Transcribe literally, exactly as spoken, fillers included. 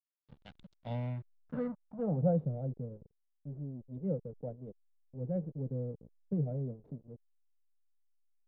哦，这边这边我突然想到一个，就是里面有个观念，我在我的最讨厌勇气里面